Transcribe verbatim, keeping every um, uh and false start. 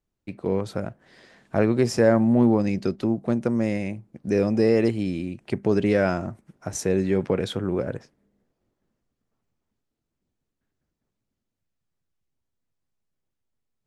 cosa, algo que sea muy bonito. Tú cuéntame de dónde eres y qué podría hacer yo por esos lugares.